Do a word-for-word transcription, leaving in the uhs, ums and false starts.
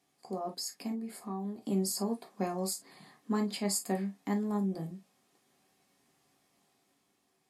clubs can be found in South Wales, Manchester and London.